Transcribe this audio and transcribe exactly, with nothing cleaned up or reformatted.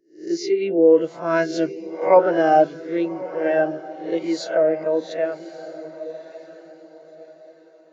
The city wall defines a promenade ring around the historic old town.